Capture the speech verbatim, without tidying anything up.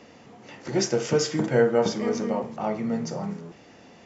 because the first few paragraphs it was about arguments on